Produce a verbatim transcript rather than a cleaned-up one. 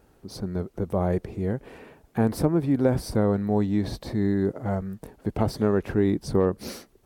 and the, the vibe here. And some of you less so and more used to um, Vipassana retreats or